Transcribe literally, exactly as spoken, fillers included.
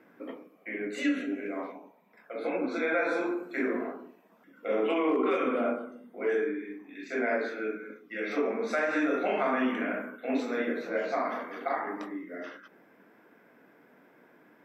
你的基础非常好。呃，从五十年代初就有了。呃，作为我个人呢，我也现在是也是我们山西的通航的一员，同时呢也是在上海的大学的一员。